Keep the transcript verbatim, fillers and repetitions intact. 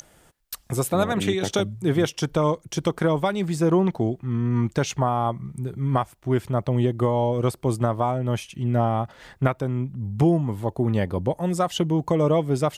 Zastanawiam no, się jeszcze, taka... wiesz, czy to, czy to kreowanie wizerunku mm, też ma, ma wpływ na tą jego rozpoznawalność i na, na ten boom wokół niego, bo on zawsze był kolorowy, zawsze